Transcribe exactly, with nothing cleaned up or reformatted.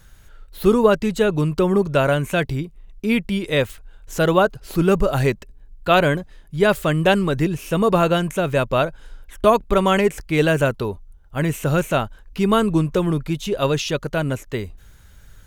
सुरुवातीच्या गुंतवणूकदारांसाठी ई.टी.एफ. सर्वात सुलभ आहेत, कारण या फंडांमधील समभागांचा व्यापार स्टॉकप्रमाणेच केला जातो आणि सहसा किमान गुंतवणुकीची आवश्यकता नसते.